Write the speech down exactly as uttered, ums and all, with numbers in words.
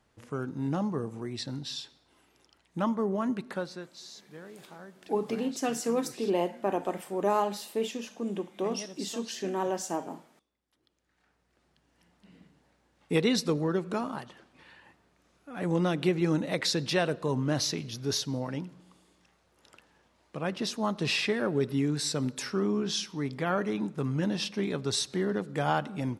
for a number of reasons. Number one, because it's very hard to Utilitza el seu estilet per a perforar els feixos conductors i succionar la saba. It is the Word of God. I will not give you an exegetical message this morning, but I just want to share with you some truths regarding the ministry of the Spirit of God in